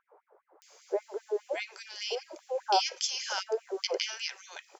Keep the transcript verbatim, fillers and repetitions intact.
Rangoon Lane, B and K Hub, and Elliott Road.